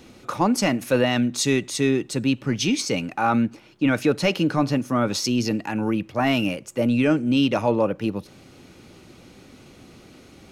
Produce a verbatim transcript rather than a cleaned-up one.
content for them to to to be producing. Um, you know, if you're taking content from overseas and, and replaying it, then you don't need a whole lot of people to